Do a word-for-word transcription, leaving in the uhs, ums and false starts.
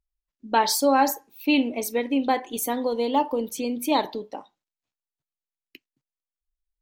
Bazoaz film ezberdin bat izango dela kontzientzia hartuta.